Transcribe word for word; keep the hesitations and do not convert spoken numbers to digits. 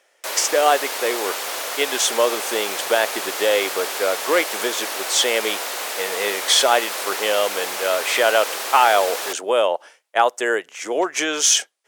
Still, I think they were into some other things back in the day, but uh, great to visit with Sammy, and, and excited for him, and uh, shout out to Kyle as well out there at George's